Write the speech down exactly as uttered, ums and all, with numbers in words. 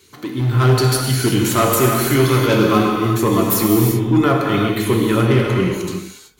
beinhaltet die für den Fahrzeugführer relevanten Informationen unabhängig von ihrer Herkunft.